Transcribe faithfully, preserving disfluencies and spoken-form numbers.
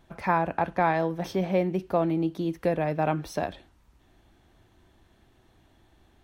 car ar gael, felly hen ddigon i ni gyd gyrraedd ar amser.